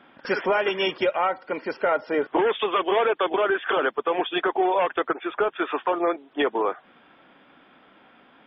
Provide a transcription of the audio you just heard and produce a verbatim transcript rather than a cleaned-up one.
Слали некий акт конфискации. Просто забрали, отобрали, искали, потому что никакого акта конфискации составлено не было.